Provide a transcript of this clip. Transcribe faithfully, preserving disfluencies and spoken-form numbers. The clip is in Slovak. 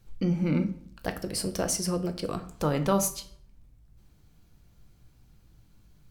Mhm, takto by som to asi zhodnotila. To je dosť.